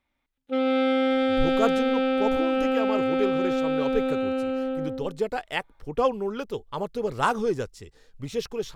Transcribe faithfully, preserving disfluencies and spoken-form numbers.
ঢোকার জন্য কখন থেকে আমার হোটেল ঘরের সামনে অপেক্ষা করছি, কিন্তু দরজাটা এক ফোঁটাও নড়লে তো! আমার তো এবার রাগ হয়ে যাচ্ছে, বিশেষ করে